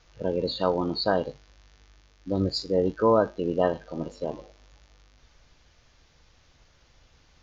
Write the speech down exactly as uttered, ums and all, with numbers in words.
regresó a Buenos Aires, donde se dedicó a actividades comerciales.